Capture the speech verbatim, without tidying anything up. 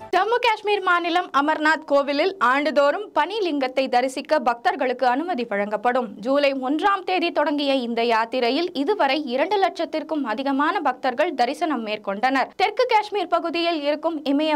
ஜம்மு காஷ்மீர் மாநிலம் அமர்நாத் கோவிலில் ஆண்டுதோறும் பனிலிங்கத்தை தரிசிக்க பக்தர்களுக்கு அனுமதி வழங்கப்படும். ஜூலை ஒன்றாம் தேதி தொடங்கிய இந்த யாத்திரையில் இதுவரை இரண்டு லட்சத்திற்கும் அதிகமான பக்தர்கள் தரிசனம் மேற்கொண்டனர். தெற்கு காஷ்மீர் பகுதியில் இருக்கும் இமய